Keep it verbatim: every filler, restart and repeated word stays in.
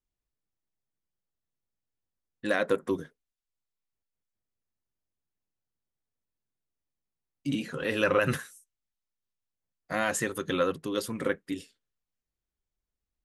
La tortuga. Hijo, es la rana. Ah, cierto que la tortuga es un reptil.